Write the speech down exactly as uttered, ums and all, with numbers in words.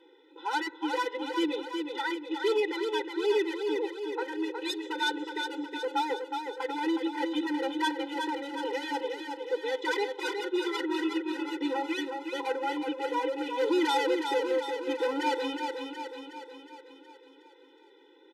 भारत की राजनीति में चाहे किसी भी धर्म का कोई भी व्यक्ति हो, अगर मैं एक सवाल मुझे बताओ अडवाणी जी का जीवन रचना करने का निर्णय है या नहीं, तो वैचारिक तौर पर भी अडवाणी जी के विरोधी होंगे। तो अडवाणी जी के बारे में यही राय रखते हैं कि गंगा जी